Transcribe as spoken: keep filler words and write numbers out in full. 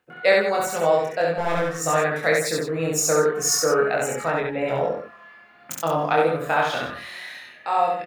every once in a while, a modern designer tries to reinsert the skirt as a kind of male um, item of fashion. Um,